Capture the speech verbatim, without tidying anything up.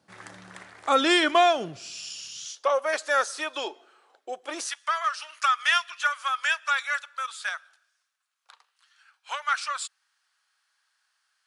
Ali, irmãos, talvez tenha sido o principal ajuntamento de avivamento da igreja do primeiro século. Roma achou